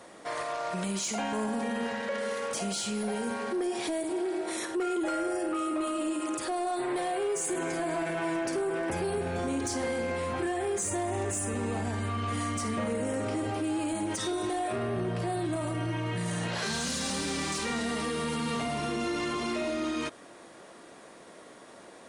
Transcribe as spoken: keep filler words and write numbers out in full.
ในชั่วโมงที่ชีวิตไม่เห็นไม่เหลือไม่มีทางไหนสักทางทุกทิศในใจไร้แสงสว่างจะเหลือแค่เพียงเท่านั้นแค่ลมหายใจ